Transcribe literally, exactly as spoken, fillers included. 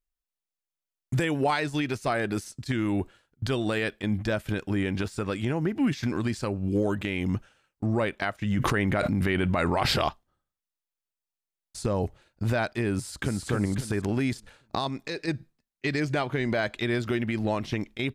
they wisely decided to, to delay it indefinitely and just said, like, you know, maybe we shouldn't release a war game right after Ukraine got invaded by Russia. So that is concerning to say the least. Um, it, it it is now coming back. It is going to be launching April